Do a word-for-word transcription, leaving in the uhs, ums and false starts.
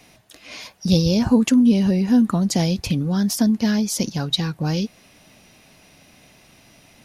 爺爺好鍾意去香港仔田灣新街食油炸鬼